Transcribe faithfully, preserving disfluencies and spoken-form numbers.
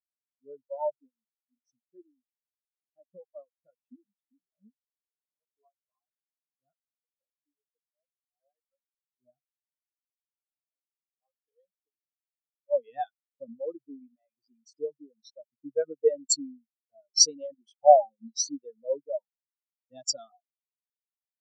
were involved in, in some pretty high-profile cartoons, too, right? Yeah. Oh, yeah. From Motor Booty magazine, still doing stuff. If you've ever been to uh, Saint Andrews Hall and you see their logo, that's a,